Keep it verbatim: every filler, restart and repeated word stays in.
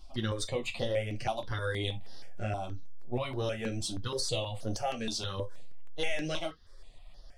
you know, it was Coach K and Calipari and um, Roy Williams and Bill Self and Tom Izzo. And like, I,